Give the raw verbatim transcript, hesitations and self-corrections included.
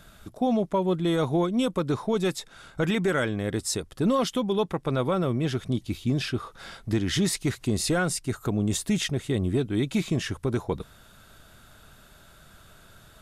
Кому, паводле яго, не падыходзяць ліберальныя рэцэпты. Ну, а што было прапанавана ў межах нейкіх іншых дырыжысцкіх, кенсіянскіх, камуністычных, я не ведаю, якіх іншых падыходаў?